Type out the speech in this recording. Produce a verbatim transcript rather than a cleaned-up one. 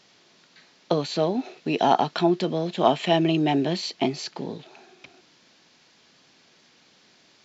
Also, we are accountable to our family members and school.